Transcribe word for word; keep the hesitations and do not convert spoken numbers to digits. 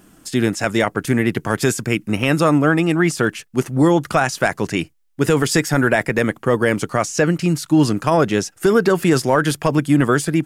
Students have the opportunity to participate in hands-on learning and research with world-class faculty. With over six hundred academic programs across seventeen schools and colleges, Philadelphia's largest public university